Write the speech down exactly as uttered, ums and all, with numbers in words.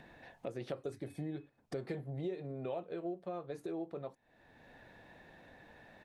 Also ich habe das Gefühl, da könnten wir in Nordeuropa, Westeuropa noch